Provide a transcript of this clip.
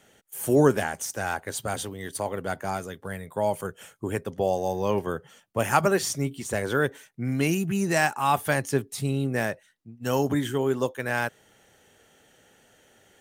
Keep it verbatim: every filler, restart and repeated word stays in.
for that stack, especially when you're talking about guys like Brandon Crawford who hit the ball all over. But how about a sneaky stack? Is there maybe that offensive team that nobody's really looking at?